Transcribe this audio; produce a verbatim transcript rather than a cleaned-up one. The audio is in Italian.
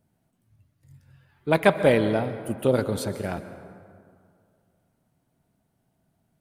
La cappella, tuttora consacrata.